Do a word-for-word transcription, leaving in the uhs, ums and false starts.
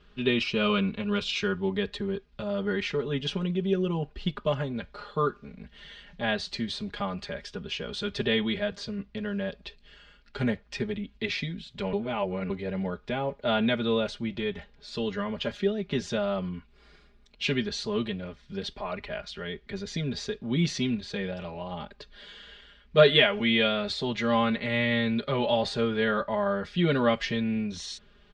today's show, and, and rest assured we'll get to it uh, very shortly. Just want to give you a little peek behind the curtain as to some context of the show. So today we had some internet connectivity issues. Don't know how when we'll get them worked out. Uh, nevertheless, we did soldier on, which I feel like is um should be the slogan of this podcast, right? Because I seem to say we seem to say that a lot. But yeah, we uh, soldier on, and oh, also there are a few interruptions.